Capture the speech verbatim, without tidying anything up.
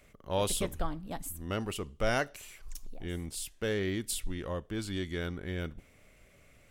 Awesome. The kid's gone, yes. Members are back yes. in spades. We are busy again, and